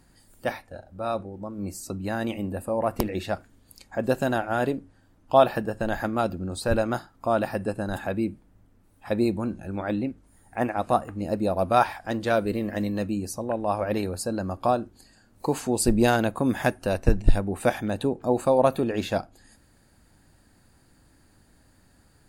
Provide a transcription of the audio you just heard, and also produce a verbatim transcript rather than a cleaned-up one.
تحت باب ضم الصبيان عند فورة العشاء. حدثنا عارم قال حدثنا حماد بن سلمة قال حدثنا حبيب حبيب المعلم عن عطاء بن أبي رباح عن جابر عن النبي صلى الله عليه وسلم قال: كفوا صبيانكم حتى تذهب فحمة أو فورة العشاء.